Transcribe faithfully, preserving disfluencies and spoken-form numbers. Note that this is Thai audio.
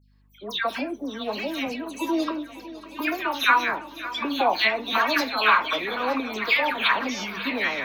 กูจะพูดกูอย่างนี้มึงกูดูมึงมึงไม่ทำทางอ่ะมึงบอกแทนกูมาให้มันฉลาดกว่านี้แล้วมึงจะแก้ปัญหาให้มันดีขึ้นยังไง